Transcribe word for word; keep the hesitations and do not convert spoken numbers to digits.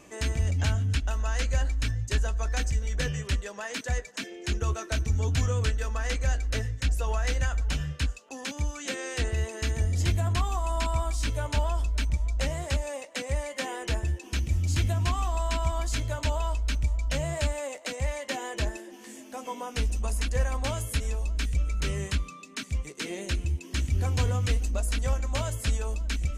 Eh, ah, ah, my girl. Cheza mpaka chini baby when you're my type. Ndoga katumoguro when you're my girl. Eh, so wind up. Ooh yeah. Shikamo, shikamo. Eh, eh, dada. Shikamo, shikamo. Eh, eh, dada. Kango mami basi tera mosio. Eh, eh, eh. Kango lo mit basi nyon mosio.